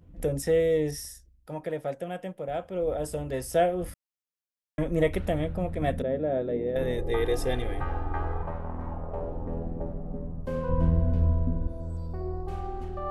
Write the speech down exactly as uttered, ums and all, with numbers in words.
Entonces, como que le falta una temporada, pero hasta donde está, uf, mira que también como que me atrae la, la idea de, de ver ese anime.